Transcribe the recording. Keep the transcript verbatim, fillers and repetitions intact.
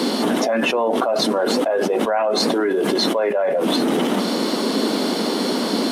potential customers as they browse through the displayed items.